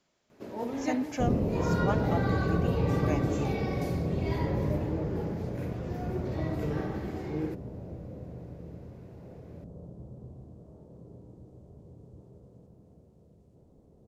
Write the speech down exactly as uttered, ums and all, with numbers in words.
Centrum is one of the leading brands.